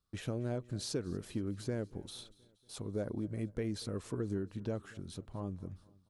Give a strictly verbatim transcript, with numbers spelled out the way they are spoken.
We shall now consider a few examples, so that we may base our further deductions upon them.